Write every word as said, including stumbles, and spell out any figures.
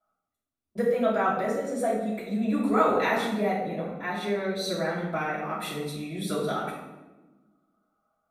The thing about business is, like, you you you grow as you get you know, as you're surrounded by options, you use those options.